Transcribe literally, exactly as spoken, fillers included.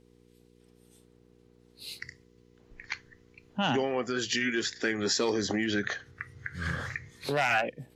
Huh. Going with this Judas thing to sell his music. Right.